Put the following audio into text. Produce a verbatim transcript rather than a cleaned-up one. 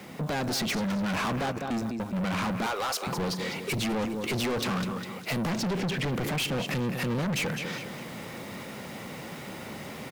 How bad the situation, no matter how bad the season, no matter how bad last week was, it's your, it's your time. And that's the difference between professional and, and an amateur.